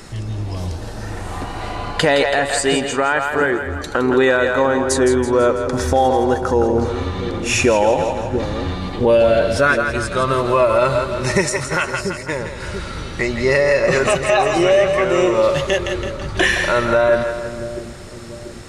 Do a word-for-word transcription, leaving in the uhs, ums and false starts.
K F C drive-thru, and we are going to uh, perform a little show where Zach is gonna wear this mask. Yeah, yeah, buddy. And then